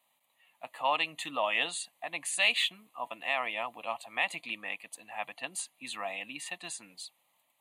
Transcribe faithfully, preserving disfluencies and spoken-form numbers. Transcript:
According to lawyers, annexation of an area would automatically make its inhabitants Israeli citizens.